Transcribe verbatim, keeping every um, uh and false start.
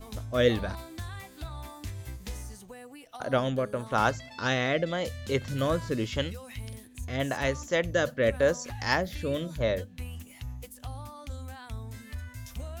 oil bag. Round bottom flask. I add my ethanol solution and I set the apparatus as shown here.